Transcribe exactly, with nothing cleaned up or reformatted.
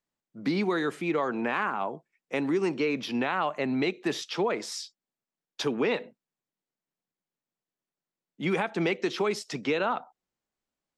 be where your feet are now and really engage now and make this choice to win. You have to make the choice to get up.